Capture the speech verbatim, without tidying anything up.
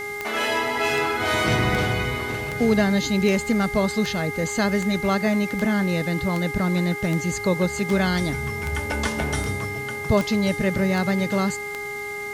U današnjim vijestima poslušajte. Savezni blagajnik brani eventualne promjene penzijskog osiguranja. Počinje prebrojavanje glasova